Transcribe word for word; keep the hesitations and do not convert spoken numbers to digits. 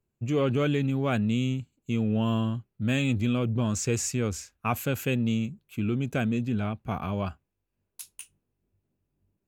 ojú ọjọ́ lẹ́ni wà ní ìwọ̀n mẹ́rìndínlọ́gbọ̀n celsius, afẹ́fẹ́ ní kìlómítà méjìlá per hour.